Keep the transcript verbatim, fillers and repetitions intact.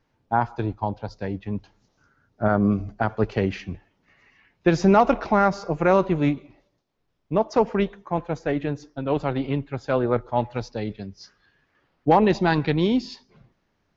after the contrast agent um, application. There's another class of relatively not so frequent contrast agents, and those are the intracellular contrast agents. One is manganese.